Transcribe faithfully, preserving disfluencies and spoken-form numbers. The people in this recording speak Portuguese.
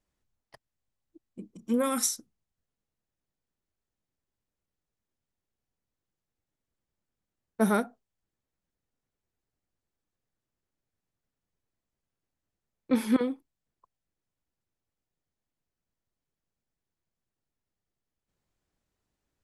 Nossa, aham, uhum,